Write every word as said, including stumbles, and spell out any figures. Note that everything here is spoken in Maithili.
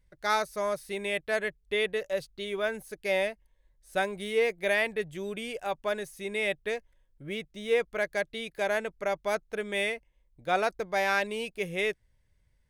अमेरिकासँ सीनेटर टेड स्टीवंसकेँ सङ्घीय ग्रैण्ड जूरी अपन सीनेट वित्तीय प्रकटीकरण प्रपत्रमे गलतबयानीक हेतु